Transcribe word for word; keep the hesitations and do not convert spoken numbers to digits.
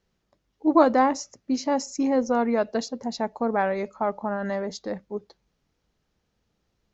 او با دست بیش از سی هزار یادداشت تشکر برای کارکنان نوشته بود.